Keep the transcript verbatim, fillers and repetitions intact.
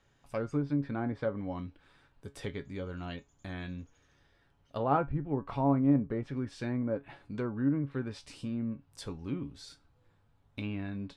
I was listening to ninety-seven point one, The Ticket, the other night, and a lot of people were calling in basically saying that they're rooting for this team to lose. And